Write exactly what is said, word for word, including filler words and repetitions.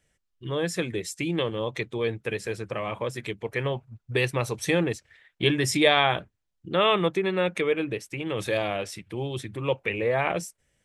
no es el destino, ¿no? Que tú entres a ese trabajo, así que ¿por qué no ves más opciones? Y él decía, no, no tiene nada que ver el destino, o sea, si tú, si tú lo peleas.